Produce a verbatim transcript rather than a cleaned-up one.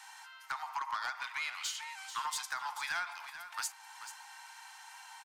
Estamos propagando el virus, no nos estamos cuidando. Pues